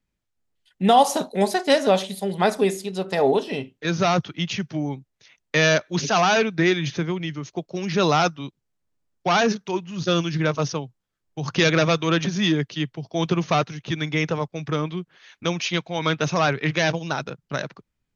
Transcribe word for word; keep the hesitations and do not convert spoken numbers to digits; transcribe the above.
Nossa, com certeza, eu acho que são os mais conhecidos até hoje. Exato. E, tipo, é, o salário deles, você vê o nível, ficou congelado quase todos os anos de gravação. Porque a gravadora dizia que, por conta do fato de que ninguém tava comprando, não tinha como aumentar salário. Eles ganhavam nada pra época.